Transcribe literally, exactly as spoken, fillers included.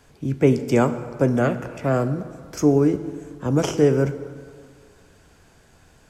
I beidio bynnag rhan trwy am y llyfr